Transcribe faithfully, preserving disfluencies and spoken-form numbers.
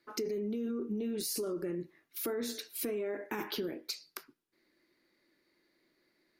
adopted a new news slogan, First, Fair, Accurate.